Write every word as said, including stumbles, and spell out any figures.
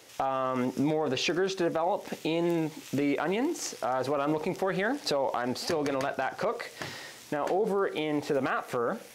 um, more of the sugars to develop in the onions uh, is what I'm looking for here. So I'm still gonna let that cook. Now over into the mat fur,